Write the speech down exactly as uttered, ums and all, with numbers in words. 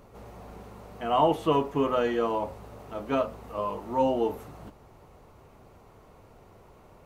And I also put a, uh, I've got a roll of